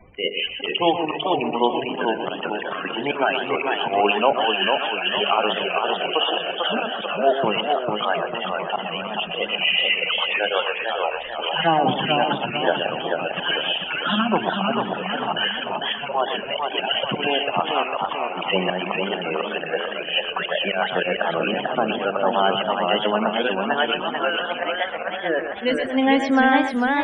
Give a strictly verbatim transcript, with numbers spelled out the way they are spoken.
で、そうするとに戻っていただく人が次にがいて、合意の、合意の、にあるんであるんで、もうこれ、これがやってしまいますね。こちらではですね、皿を皿を皿を皿を皿の皿の皿は、それはですね、ストレートハート、全然全然よろしいです。こちら、いらっしゃる、あの、皆さんにお話をお願いします。お願いします。お願いします。